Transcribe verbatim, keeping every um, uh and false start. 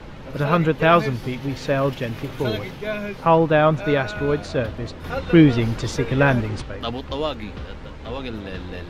At one hundred thousand feet we sailed gently forward, hull down to the asteroid's surface, cruising to seek a landing space.